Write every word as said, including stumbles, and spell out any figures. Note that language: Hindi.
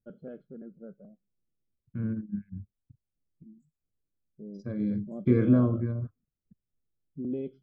अच्छा एक्सपीरियंस रहता है। हम्म। हम्म, तो सही है। वहाँ पे क्या केरला हो गया। लेक्स